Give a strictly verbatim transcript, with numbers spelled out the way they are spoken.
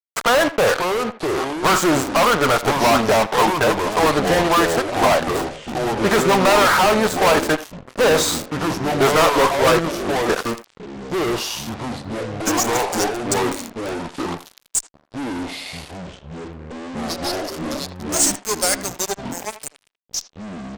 fanfare versus other domestic lockdown protests or the January sixth riots. Because no matter how you slice it, this does not look like this. This does not look like this. Let's go back a little more.